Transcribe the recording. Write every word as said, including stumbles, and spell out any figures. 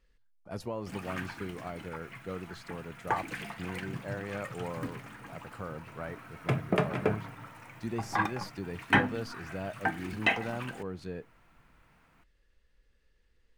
as well as the ones who either go to the store to drop at the community area or at the curb, right, with one of your partners. Do they see this? Do they feel this? Is that a reason for them, or is it